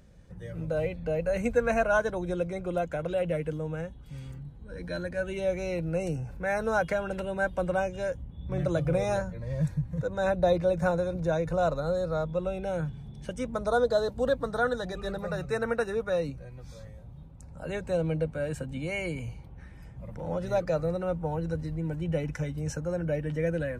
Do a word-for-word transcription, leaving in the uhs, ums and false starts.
diet diet ਅਸੀਂ ਤੇ ਵੈਸੇ ਰਾਹ ਚ ਰੁਕ ਜੇ ਲੱਗੇ ਗੁੱਲਾ ਕੱਢ ਲਿਆ ਡਾਈਟ ਲੋ ਮੈਂ ਗੱਲ ਕਰ ਰਹੀ ਹੈ ਕਿ ਨਹੀਂ ਮੈਂ ਇਹਨੂੰ ਆਖਿਆ ਮਨਿੰਦਰ ਨੂੰ ਮੈਂ ਪੰਦਰਾਂ ਕੁ ਮਿੰਟ ਲੱਗਣੇ ਆ ਤੇ ਮੈਂ ਡਾਈਟ ਵਾਲੀ ਥਾਂ ਤੇ ਤੈਨੂੰ ਜਾ ਕੇ ਖਿਲਾਰਦਾ ਤੇ ਰੱਬ ਵੱਲੋਂ ਹੀ ਨਾ ਸੱਚੀ ਪੰਦਰਾਂ ਵੀ ਕਹਦੇ ਪੂਰੇ ਪੰਦਰਾਂ ਵੀ ਲੱਗੇ ਤਿੰਨ ਮਿੰਟ ਤਿੰਨ ਮਿੰਟ ਅਜੇ ਵੀ ਪਏ ਜੀ ਅਜੇ ਤਿੰਨ ਮਿੰਟ ਪਏ ਸੱਜੀਏ ਪਹੁੰਚਦਾ ਕਰਦਾ ਤੈਨੂੰ ਮੈਂ ਪਹੁੰਚਦਾ ਜਿੰਨੀ ਮਰਜ਼ੀ ਡਾਈਟ ਖਾਈ ਜਾਈ ਸਿੱਧਾ ਤੈਨੂੰ ਡਾਈਟ ਵਾਲੀ ਜਗ੍ਹਾ ਤੇ ਲੈ ਜਾਣਾ